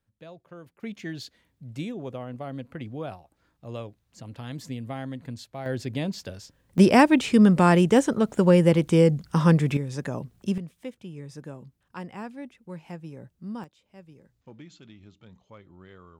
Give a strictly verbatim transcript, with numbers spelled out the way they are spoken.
Bell curve creatures deal with our environment pretty well, although sometimes the environment conspires against us. The average human body doesn't look the way that it did one hundred years ago, even fifty years ago. On average, we're heavier, much heavier. Obesity has been quite rare